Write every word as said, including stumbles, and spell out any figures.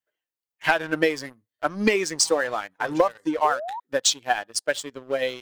had an amazing, amazing storyline. I loved the arc that she had, especially the way